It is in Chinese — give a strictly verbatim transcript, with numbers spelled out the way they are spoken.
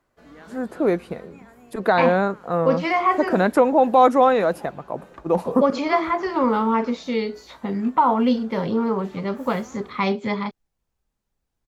就是特别便宜，就感哎，觉嗯，我觉得他它可这，能真空包装也要钱吧，搞不懂。我觉得他这种的话就是纯暴力的，因为我觉得不管是牌子还